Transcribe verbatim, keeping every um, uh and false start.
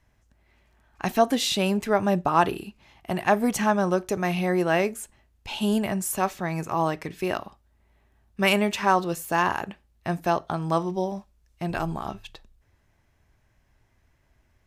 I felt the shame throughout my body, and every time I looked at my hairy legs, pain and suffering is all I could feel. My inner child was sad and felt unlovable and unloved.